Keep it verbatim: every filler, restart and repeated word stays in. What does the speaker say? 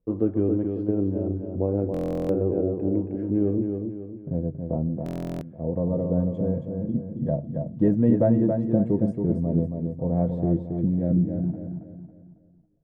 da görmek isterim yani. Bayağı güzel olduğunu düşünüyorum. Evet, ben de oralara bence ya, ya gezmeyi ben gerçekten çok istiyorum hani. Orada her şey dünyanın